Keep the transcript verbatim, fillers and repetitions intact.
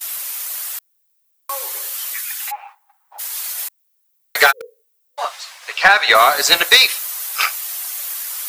I got what? The caviar is in the beef.